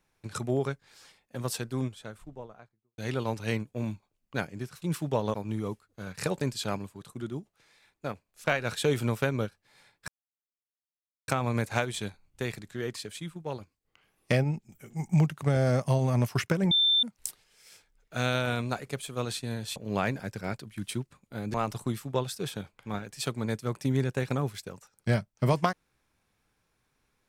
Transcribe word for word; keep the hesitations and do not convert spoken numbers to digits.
geboren. En wat zij doen, zij voetballen eigenlijk door het hele land heen om, nou, in dit geval voetballen, al nu ook uh, geld in te zamelen voor het goede doel. Nou, vrijdag zeven november gaan we met Huizen tegen de Creators F C voetballen. En moet ik me al aan een voorspelling? Uh, nou, ik heb ze wel eens uh, online, uiteraard, op YouTube. Uh, er zijn een aantal goede voetballers tussen. Maar het is ook maar net welk team je er tegenover stelt. Ja, en wat maakt